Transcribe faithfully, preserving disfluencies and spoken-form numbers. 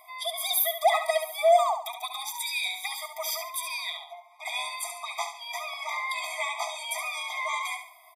Иди сюда, козел! Да подожди, я же пошутил!